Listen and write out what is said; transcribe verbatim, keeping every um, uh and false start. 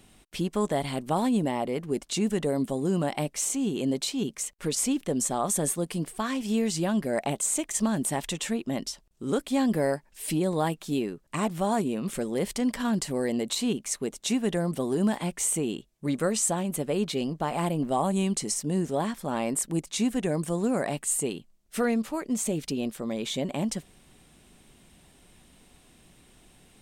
People that had volume added with Juvederm Voluma X C in the cheeks perceived themselves as looking five years younger at six months after treatment. Look younger, feel like you. Add volume for lift and contour in the cheeks with Juvederm Voluma X C. Reverse signs of aging by adding volume to smooth laugh lines with Juvederm Volure X C. For important safety information and to